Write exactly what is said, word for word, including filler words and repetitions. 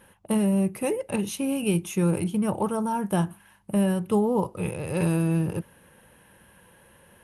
E, köy e, şeye geçiyor. Yine oralarda e, Doğu e,